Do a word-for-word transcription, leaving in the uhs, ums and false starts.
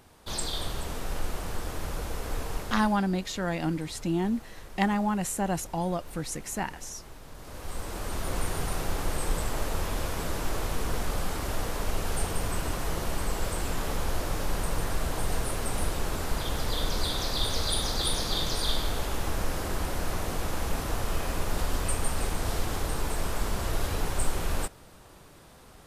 I want to make sure I understand, and I want to set us all up for success.